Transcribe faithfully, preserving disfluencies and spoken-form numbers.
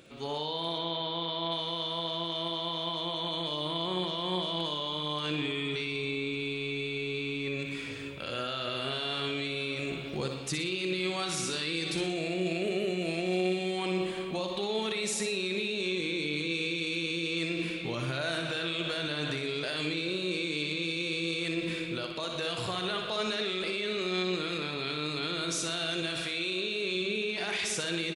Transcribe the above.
ضالين آمين. والتين والزيتون وطور سينين وهذا البلد الأمين لقد خلقنا الإنسان في أحسن